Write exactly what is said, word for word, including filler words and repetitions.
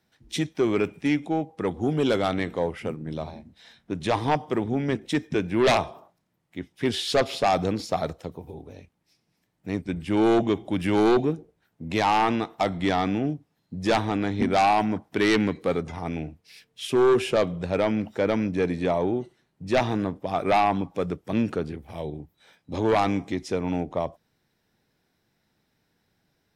चित्त वृत्ति को प्रभु में लगाने का अवसर मिला है। तो जहां प्रभु में चित्त जुड़ा कि फिर सब साधन सार्थक हो गए। नहीं तो जोग कुजोग ज्ञान अज्ञानु जहां नहीं राम प्रेम पर धानु, सो सब धर्म कर्म जरि जाऊ जहां न राम पद पंकज भाऊ। भगवान के चरणों का